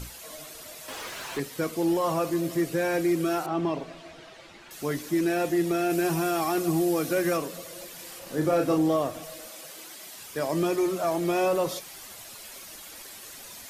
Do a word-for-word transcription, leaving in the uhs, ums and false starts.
اتقوا الله بامتثال ما أمر واجتناب ما نهى عنه وزجر. عباد الله، اعملوا الأعمال